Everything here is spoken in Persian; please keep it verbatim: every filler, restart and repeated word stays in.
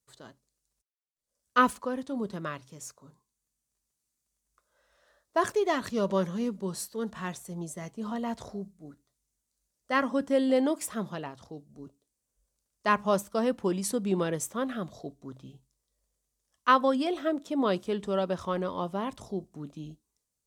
افتاد. افکارتو متمرکز کن. وقتی در خیابان‌های بوستون پرسه می‌زدی حالت خوب بود. در هتل لنوکس هم حالت خوب بود. در پاسگاه پلیس و بیمارستان هم خوب بودی. اوایل هم که مایکل تو را به خانه آورد خوب بودی.